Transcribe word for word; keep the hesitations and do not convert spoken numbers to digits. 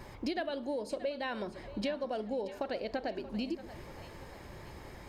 ɗiɗaɓal goho so ɓeydama jeegobal goho fota e tataɓe ɗiɗi